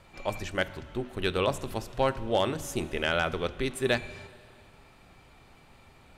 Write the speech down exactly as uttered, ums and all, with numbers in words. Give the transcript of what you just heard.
Azt is megtudtuk, hogy a The Last of Us Part egy szintén ellátogat pé cére,